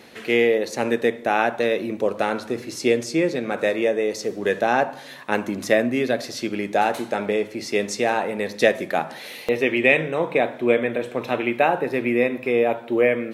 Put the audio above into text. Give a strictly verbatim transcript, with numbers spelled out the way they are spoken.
que s'han detectat importants deficiències en matèria de seguretat, antiincendis, accessibilitat i també eficiència energètica. És evident, no?, que actuem en responsabilitat, és evident que actuem